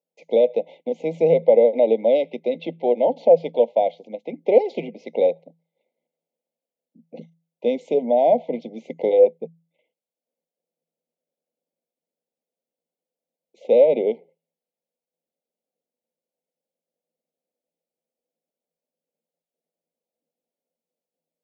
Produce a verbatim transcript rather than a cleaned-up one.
bicicleta. Não sei se você reparou na Alemanha que tem, tipo, não só ciclofaixas, mas tem trânsito de bicicleta. Tem semáforo de bicicleta. Sério?